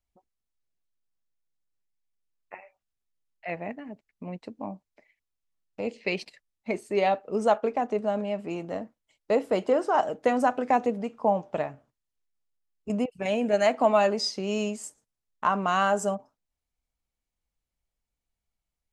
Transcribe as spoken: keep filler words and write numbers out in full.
É verdade, muito bom. Perfeito. Esse a os aplicativos na minha vida, perfeito. Tem os a tem os aplicativos de compra e de venda, né, como a OLX, Amazon.